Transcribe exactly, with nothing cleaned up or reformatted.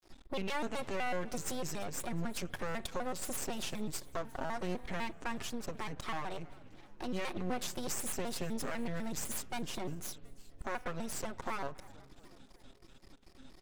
We know that there are diseases in which occur total cessations of all the apparent functions of vitality, and yet in which these cessations are merely suspensions, properly so called.